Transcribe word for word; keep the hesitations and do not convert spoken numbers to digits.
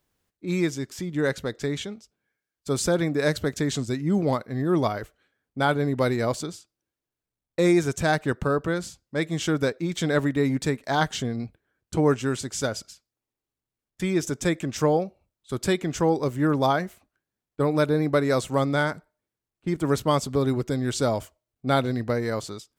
E is exceed your expectations. So setting the expectations that you want in your life, not anybody else's. A is attack your purpose, making sure that each and every day you take action towards your successes. T is to take control. So take control of your life. Don't let anybody else run that. Keep the responsibility within yourself, not anybody else's.